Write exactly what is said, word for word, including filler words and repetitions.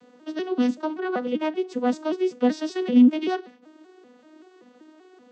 Os fenómenos con probabilidad de chubascos dispersos en el interior.